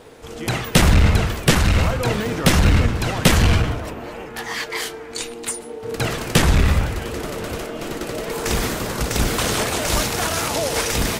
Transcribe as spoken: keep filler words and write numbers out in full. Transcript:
I don't need your stinking points.